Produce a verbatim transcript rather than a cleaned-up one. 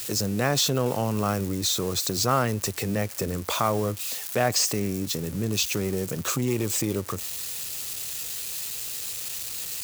is a national online resource designed to connect and empower backstage and administrative and creative theater professionals.